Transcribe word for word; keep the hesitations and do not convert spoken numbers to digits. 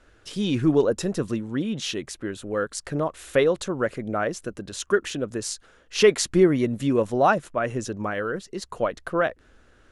He who will attentively read Shakespeare's works cannot fail to recognize that the description of this Shakespearean view of life by his admirers is quite correct.